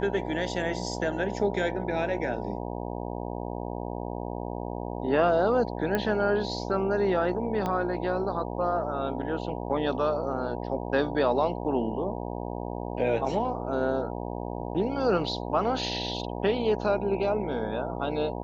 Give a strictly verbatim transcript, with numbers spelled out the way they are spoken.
de güneş enerji sistemleri çok yaygın bir hale geldi. Ya evet, güneş enerji sistemleri yaygın bir hale geldi. Hatta e, biliyorsun Konya'da e, çok dev bir alan kuruldu. Evet. Ama e, bilmiyorum, bana şey yeterli gelmiyor ya. Hani